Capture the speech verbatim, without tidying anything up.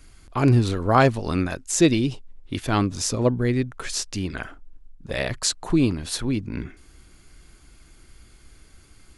On his arrival in that city, he found the celebrated Christina, the ex-queen of Sweden.